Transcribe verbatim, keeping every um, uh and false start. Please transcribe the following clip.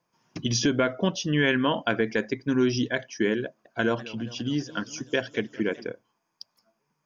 Il se bat continuellement avec la technologie actuelle alors qu'il utilise un supercalculateur.